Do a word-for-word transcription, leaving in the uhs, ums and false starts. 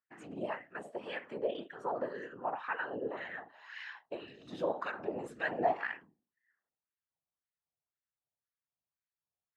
فيها، بس هي ابتدائي تظل المرحلة ال الجوكر بالنسبة لنا يعني.